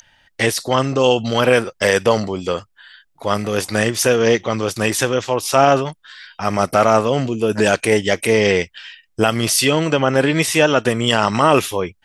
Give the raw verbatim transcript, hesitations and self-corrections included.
Es cuando muere eh, Dumbledore. Cuando Snape se ve, cuando Snape se ve forzado a matar a Dumbledore de aquella que la misión de manera inicial la tenía Malfoy,